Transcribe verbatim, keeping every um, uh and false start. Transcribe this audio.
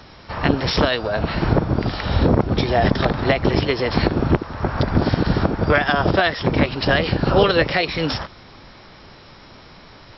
and the slow worm, which is a type of legless lizard. We're at our first location today. All of the locations